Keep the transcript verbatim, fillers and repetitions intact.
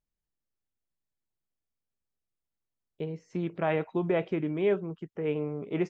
Esse Praia Clube é aquele mesmo que tem. Eles